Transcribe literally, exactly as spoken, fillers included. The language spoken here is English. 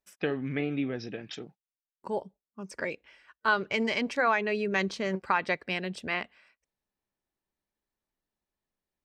They're mainly residential. Cool. That's great. Um, in the intro, I know you mentioned project management.